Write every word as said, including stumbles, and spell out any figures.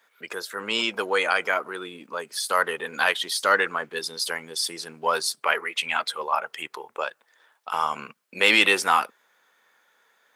Because for me, the way I got really like started, and I actually started my business during this season was by reaching out to a lot of people. But um, maybe it is not